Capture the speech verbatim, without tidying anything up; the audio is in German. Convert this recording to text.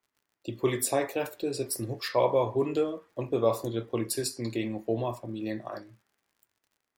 Die Polizeikräfte setzen Hubschrauber, Hunde und bewaffnete Polizisten gegen Roma-Familien ein.